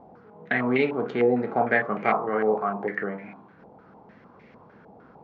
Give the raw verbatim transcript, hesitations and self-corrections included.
I'm waiting for Kaylyn to come back from Park Royal on Pickering.